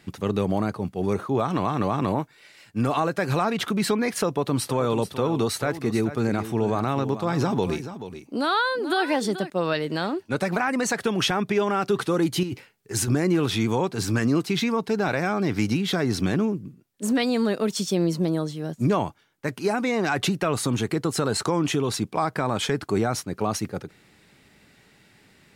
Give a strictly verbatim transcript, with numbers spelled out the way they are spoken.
tvrdého monakom povrchu, áno, áno, áno. No ale tak hlavičku by som nechcel potom s tvojou loptou dostať, keď je úplne nafulovaná, lebo to aj zabolí. No, dokáže to povoliť, no. No tak vráťme sa k tomu šampionátu, ktorý ti zmenil život. Zmenil ti život teda reálne? Vidíš aj zmenu? Zmenil môj, určite mi zmenil život. No, tak ja viem a čítal som, že keď to celé skončilo, si plakala, všetko jasné, klasika. Tak...